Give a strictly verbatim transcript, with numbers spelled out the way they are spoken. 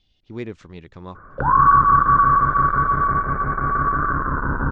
He waited for me to come up.